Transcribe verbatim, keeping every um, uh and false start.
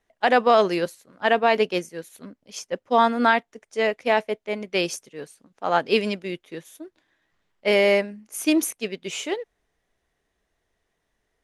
Araba alıyorsun, arabayla geziyorsun. İşte puanın arttıkça kıyafetlerini değiştiriyorsun falan, evini büyütüyorsun. Ee, Sims gibi düşün.